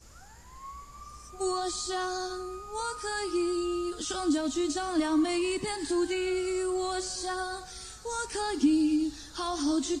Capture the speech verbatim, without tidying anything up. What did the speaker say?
我想我可以用双脚去丈量每一片土地，我想我可以好好去